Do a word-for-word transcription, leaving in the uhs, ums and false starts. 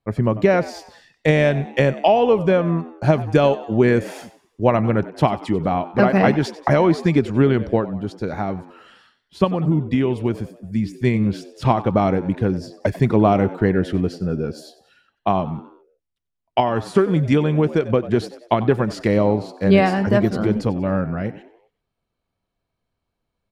or female guests, and and all of them have dealt with what I'm going to talk to you about. But okay. I, I just I always think it's really important just to have someone who deals with these things talk about it, because I think a lot of creators who listen to this um, are certainly dealing with it, but just on different scales. And yeah, it's, I definitely. think it's good to learn, right?